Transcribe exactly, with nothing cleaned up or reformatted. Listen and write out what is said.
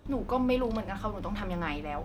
หนูก็ไม่รู้เหมือนกันเขาหนูต้องทำยังไงแล้ว